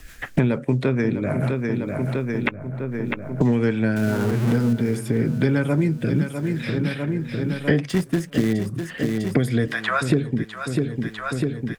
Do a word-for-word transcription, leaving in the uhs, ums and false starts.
en la punta de la punta de la punta de la punta de la como de la de donde este de la herramienta de la herramienta de la herramienta de la herramienta. El chiste es que pues le talló hacia el juguete hacia el juguete hacia el juguete